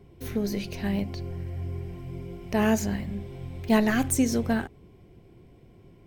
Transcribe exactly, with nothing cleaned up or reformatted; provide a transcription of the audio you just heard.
Hilflosigkeit da sein. Ja, lad sie sogar